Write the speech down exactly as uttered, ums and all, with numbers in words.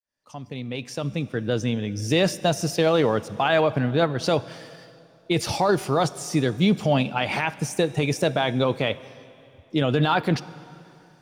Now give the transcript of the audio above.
company makes something for it doesn't even exist necessarily, or it's a bioweapon or whatever. So it's hard for us to see their viewpoint. I have to st- take a step back and go, okay, you know, they're not controlling